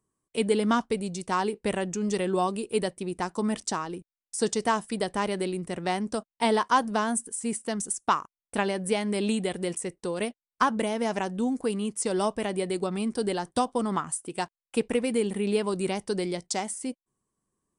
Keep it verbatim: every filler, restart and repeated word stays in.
e delle mappe digitali per raggiungere luoghi ed attività commerciali. Società affidataria dell'intervento è la Advanced Systems S P A. Tra le aziende leader del settore, a breve avrà dunque inizio l'opera di adeguamento della toponomastica, che prevede il rilievo diretto degli accessi